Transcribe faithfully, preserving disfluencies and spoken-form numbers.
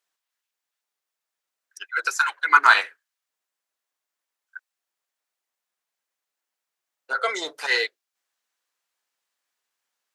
คิดว่าจะสนุกขึ้นมาหน่อย แล้วก็มีเพลง